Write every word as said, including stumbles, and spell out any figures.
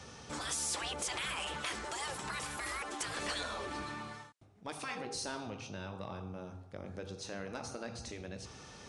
Plus sweet today at live preferred dot com. My favourite sandwich now that I'm uh, going vegetarian, that's the next two minutes.